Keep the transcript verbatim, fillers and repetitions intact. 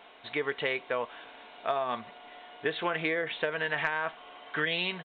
give or take though. Um, this one here, seven and a half green.